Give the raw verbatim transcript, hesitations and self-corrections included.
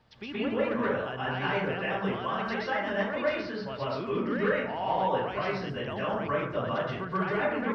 Speedway Grill, a night of family fun, excitement, and races, plus food and drink, all at prices that don't break the budget for driving